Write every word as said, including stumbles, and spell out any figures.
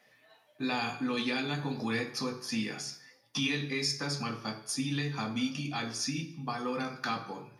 La lojala konkurenco scias, kiel estas malfacile havigi al si valoran kapon.